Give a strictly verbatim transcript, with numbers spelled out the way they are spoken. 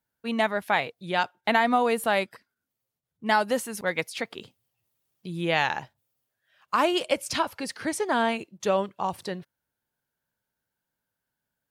We never fight. Yep. And I'm always like, now this is where it gets tricky. Yeah. I, it's tough because Chris and I don't often